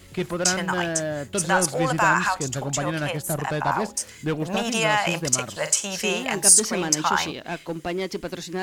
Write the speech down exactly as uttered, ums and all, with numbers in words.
que podran eh, tots so els visitants que ens acompanyen en aquesta ruta de tapes degustar fins al sis de març. Sí, en cap de setmana, això sí, acompanyats i patrocinats